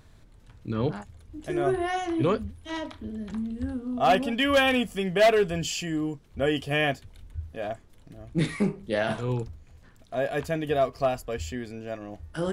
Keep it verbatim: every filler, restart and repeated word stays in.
No. I know. You know what? I can do anything better than Shu. No, you can't. Yeah. No. Yeah. No. I I tend to get outclassed by shoes in general. I like